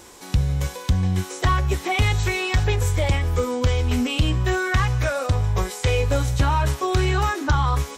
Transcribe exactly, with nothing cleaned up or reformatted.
Stock your pantry up and stand for when you meet the right girl, or save those jars for your mom.